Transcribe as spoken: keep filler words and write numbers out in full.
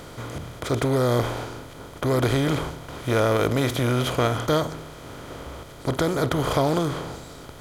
Så du er, du er det hele. Jeg er mest jyde, tror jeg. Ja. Hvordan er du havnet